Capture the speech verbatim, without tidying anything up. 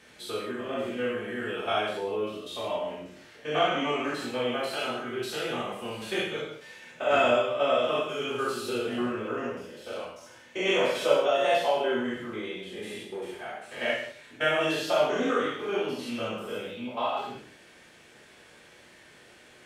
So you're going to never hear the highs and lows of the song. And not be one reason why you might sound pretty good singing on the phone too. uh, uh, versus uh, you were in the room with me. So anyway, so uh, that's all they're recreating in these voice packs. Okay. Now this uh, linear equivalency number thing, you ought to